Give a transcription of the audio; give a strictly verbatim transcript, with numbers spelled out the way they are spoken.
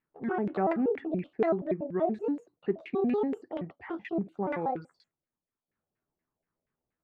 my garden to be filled with roses, petunias, and passion flowers.